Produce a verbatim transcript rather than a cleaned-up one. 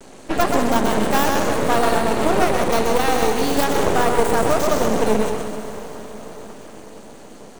fundamental para la mejora de la calidad de vida, para el desarrollo del emprendimiento.